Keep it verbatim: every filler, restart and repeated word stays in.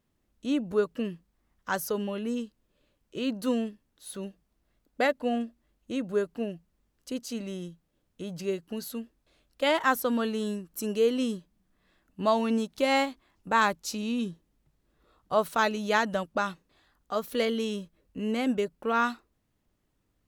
Ibuekun asomoli idunsu kpekun ibuekun chichili ijigekunsu ke asomoli tingeli mowunike bachi ofali yadonkpa ofleli nembekura